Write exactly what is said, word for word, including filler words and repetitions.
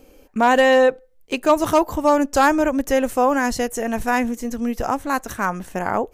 Maar uh, ik kan toch ook gewoon een timer op mijn telefoon aanzetten en na vijfentwintig minuten af laten gaan, mevrouw?